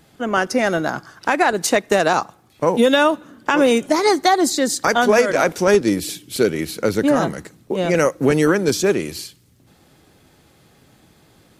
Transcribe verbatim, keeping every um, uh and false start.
In Montana now. I got to check that out. Oh. You know? I mean, that is that is just I played I played these cities as a yeah. comic. Yeah. You know, when you're in the cities,